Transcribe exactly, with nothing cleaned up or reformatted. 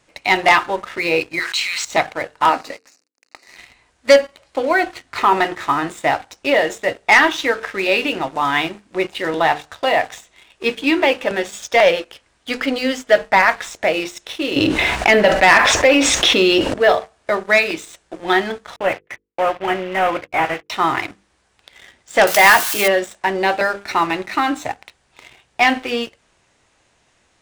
and that will create your two separate objects. The fourth common concept is that as you're creating a line with your left clicks, if you make a mistake, you can use the backspace key, and the backspace key will erase one click or one node at a time. So that is another common concept. And the